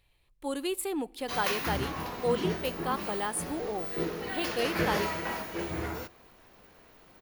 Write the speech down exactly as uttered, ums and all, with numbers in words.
पूर्वीचे मुख्य कार्यकारी ओली पेक्का कलास्वुओ हे गैर कार्य